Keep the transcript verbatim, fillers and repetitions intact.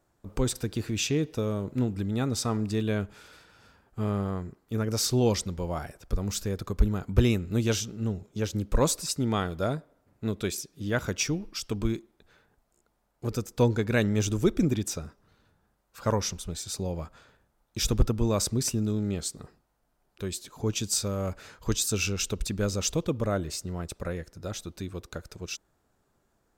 Поиск таких вещей, это, ну, для меня на самом деле э, иногда сложно бывает, потому что я такой понимаю, блин, ну я же, ну, я же не просто снимаю, да? Ну, то есть я хочу, чтобы вот эта тонкая грань между выпендриться, в хорошем смысле слова, и чтобы это было осмысленно и уместно. То есть хочется, хочется же, чтобы тебя за что-то брали снимать проекты, да, что ты вот как-то вот